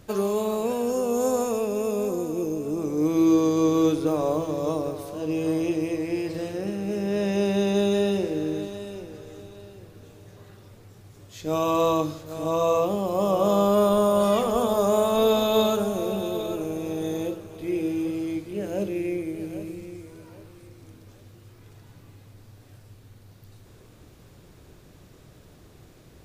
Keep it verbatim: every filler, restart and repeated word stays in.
रोज़ा फरीद शाहकार दिगरी